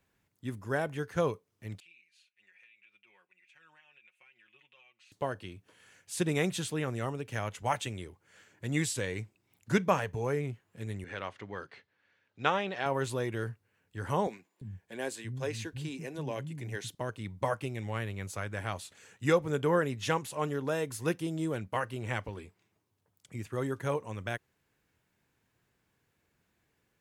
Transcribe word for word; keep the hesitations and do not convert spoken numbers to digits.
You've grabbed your coat and keys, and you're heading to the door when you turn around and find your little dog, Sparky, sitting anxiously on the arm of the couch, watching you. And you say, "Goodbye, boy," and then you head off to work. Nine hours later, you're home. And as you place your key in the lock, you can hear Sparky barking and whining inside the house. You open the door, and he jumps on your legs, licking you and barking happily. You throw your coat on the back